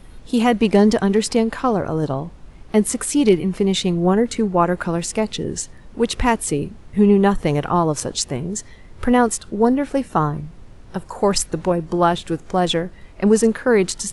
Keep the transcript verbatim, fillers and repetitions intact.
He had begun to understand color a little, and succeeded in finishing one or two watercolor sketches, which Patsy, who knew nothing at all of such things, pronounced wonderfully fine. Of course the boy blushed with pleasure, and was encouraged to